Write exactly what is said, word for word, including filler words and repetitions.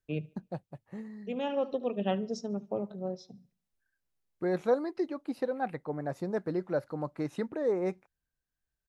Y dime algo tú porque realmente se me fue lo que iba a decir. Pues realmente yo quisiera una recomendación de películas, como que siempre he